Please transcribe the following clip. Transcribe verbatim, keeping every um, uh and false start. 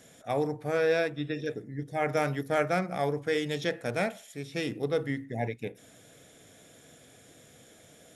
Avrupa'ya gidecek, yukarıdan yukarıdan Avrupa'ya inecek kadar şey, o da büyük bir hareket.